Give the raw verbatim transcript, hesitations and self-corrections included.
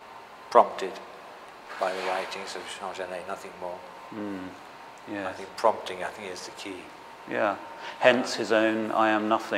prompted by the writings of Jean Genet, nothing more. Mm. Yes. I think prompting, I think, is the key. Yeah. Hence his own "I am nothing."